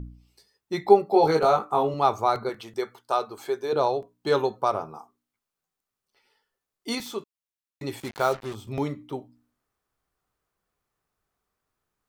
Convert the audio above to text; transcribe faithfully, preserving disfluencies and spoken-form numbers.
e concorrerá a uma vaga de deputado federal pelo Paraná. Isso tem significados muito